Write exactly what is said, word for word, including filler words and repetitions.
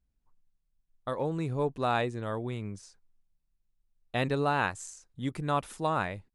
Our only hope lies in our wings. And alas, you cannot fly.